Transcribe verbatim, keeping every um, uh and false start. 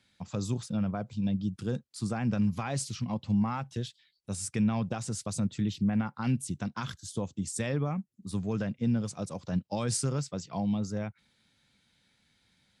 auch versuchst, in einer weiblichen Energie drin zu sein, dann weißt du schon automatisch, dass es genau das ist, was natürlich Männer anzieht. Dann achtest du auf dich selber, sowohl dein Inneres als auch dein Äußeres, was ich auch immer sehr